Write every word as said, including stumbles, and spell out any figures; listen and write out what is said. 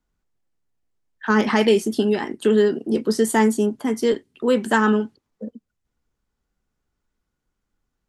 海海北是挺远，就是也不是三星，它这我也不知道他们。